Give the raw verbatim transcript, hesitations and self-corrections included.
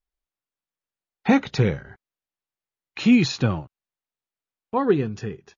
hectare, keystone, orientate.